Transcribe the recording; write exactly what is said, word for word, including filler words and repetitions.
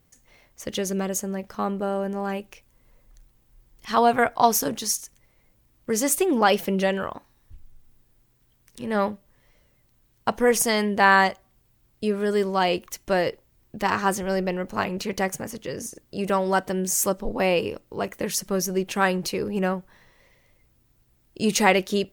such as a medicine like Kambo and the like. However, also just resisting life in general. You know, a person that you really liked, but that hasn't really been replying to your text messages. You don't let them slip away like they're supposedly trying to, you know. You try to keep